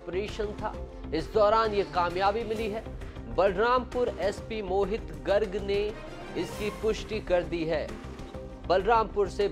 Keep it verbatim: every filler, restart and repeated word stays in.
Operation था। इस दौरान ये कामयाबी मिली है। बलरामपुर एसपी मोहित गर्ग ने इसकी पुष्टि कर दी है। बलरामपुर से